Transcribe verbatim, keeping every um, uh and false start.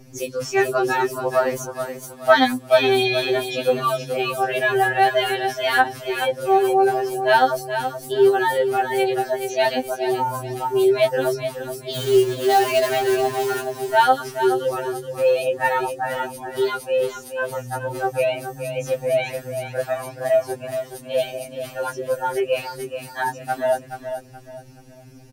Si tú si algo más puedes, bueno, eh, los chicos eh, corrieron la red de velocidad, eh, tuvieron buenos resultados, y bueno, del par de los oficiales corrieron dos mil metros, y la verdad que también tuvimos muy buenos resultados, y bueno, eh, ganamos para Argentina, pues aportamos lo que, lo que siempre preparamos para eso, que es lo más importante que, que nada, se cambiaron.